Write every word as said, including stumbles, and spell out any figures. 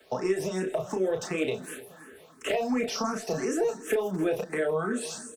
Is it authoritative? Can we trust it? Isn't it filled with errors?